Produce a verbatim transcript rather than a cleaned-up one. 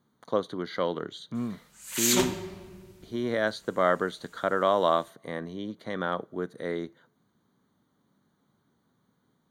close to his shoulders. Mm. He he asked the barbers to cut it all off, and he came out with a